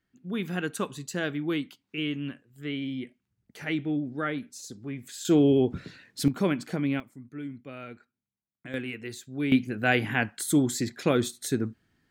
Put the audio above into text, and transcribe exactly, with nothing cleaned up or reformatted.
we've had a topsy-turvy week in the cable rates. We've saw some comments coming out from Bloomberg earlier this week that they had sources close to the